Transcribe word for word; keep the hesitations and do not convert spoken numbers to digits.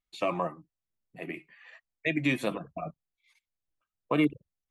summer, maybe maybe do something fun. What do you